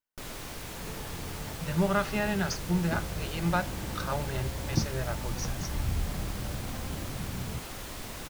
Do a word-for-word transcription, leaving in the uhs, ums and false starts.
Demografiaren hazkundea gehienbat jaunen mesederako izan zen.